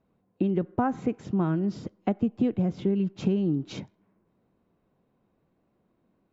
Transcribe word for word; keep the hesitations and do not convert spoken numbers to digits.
in the past six months, attitude has really changed.